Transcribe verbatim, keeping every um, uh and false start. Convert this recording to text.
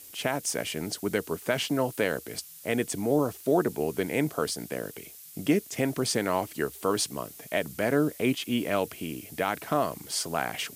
chat sessions with a professional therapist, and it's more affordable than in-person therapy. Get ten percent off your first month at betterhelp.com slash